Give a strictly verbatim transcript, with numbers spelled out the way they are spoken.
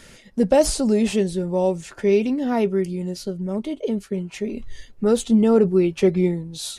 The best solutions involved creating hybrid units of mounted infantry, most notably dragoons.